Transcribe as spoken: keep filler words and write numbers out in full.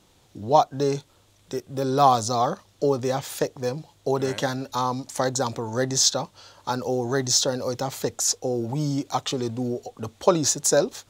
what the, the, the laws are, how they affect them, how right. they can, um, for example, register, and how registering, how it affects how we actually do the police itself.